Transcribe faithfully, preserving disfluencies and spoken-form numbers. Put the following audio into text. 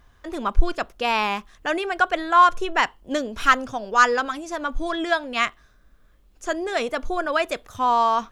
ฉันถึงมาพูดกับแกแล้วนี่มันก็เป็นรอบที่แบบหนึ่งพันของวันแล้วมั้งที่ฉันมาพูดเรื่องเนี้ยฉันเหนื่อยที่จะพูดนะเว้ยเจ็บคอ